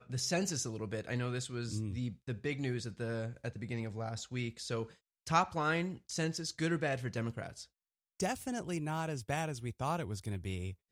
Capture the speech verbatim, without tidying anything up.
the census a little bit. I know this was mm. the the big news at the at the beginning of last week. So top line, census, good or bad for Democrats? Definitely not as bad as we thought it was going to be.